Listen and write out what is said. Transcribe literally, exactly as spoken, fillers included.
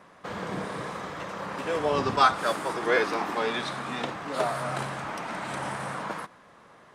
You don't want on the back, I'll put the rails on for you just because you... Yeah, right.